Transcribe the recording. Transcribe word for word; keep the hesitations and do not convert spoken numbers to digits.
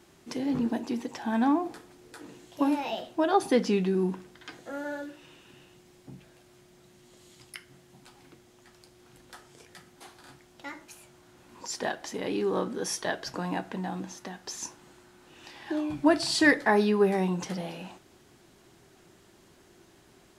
Did you went through the tunnel? Okay. What, what else did you do? Um. Steps. Steps, yeah, you love the steps, going up and down the steps. Yeah. What shirt are you wearing today?